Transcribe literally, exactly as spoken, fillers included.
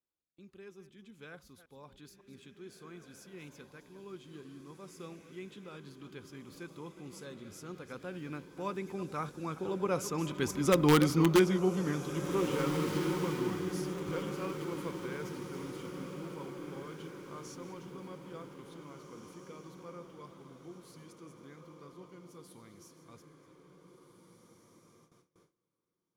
Empresas de diversos portes, instituições de ciência, tecnologia e inovação e entidades do terceiro setor com sede em Santa Catarina podem contar com a colaboração de pesquisadores no desenvolvimento de projetos inovadores. Realizada pela FAPESP e pelo Instituto Valdo Lodge, a ação ajuda a mapear profissionais qualificados para atuar como bolsistas dentro das organizações. As